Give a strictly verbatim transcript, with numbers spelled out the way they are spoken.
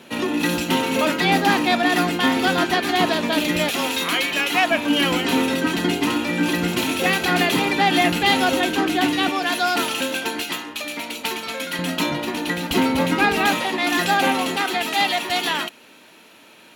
Por miedo a quebrar un mango no te atreves a salir lejos. Ahí la debes, mi abuelo. Ya no le sirve y le pego, soy sucio el carburador. Con carga generadora, un cable que le pela.